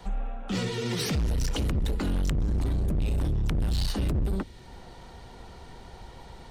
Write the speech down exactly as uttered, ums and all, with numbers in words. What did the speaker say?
Sabes que tu corazón conmigo no soy tú.